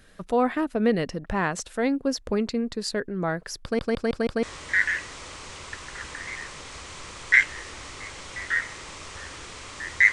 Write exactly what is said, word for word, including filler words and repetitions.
Before half a minute had passed, Frank was pointing to certain marks. Play, play, play, play, play.